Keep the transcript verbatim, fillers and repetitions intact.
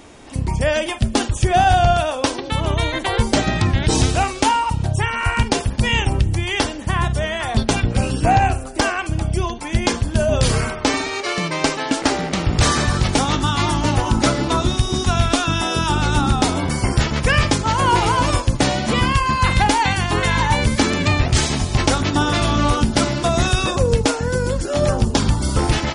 Tell you for sure, the more time you spend feeling happy, the less time you'll be blue. Come on, come over. Come on, yeah. Come on, come over.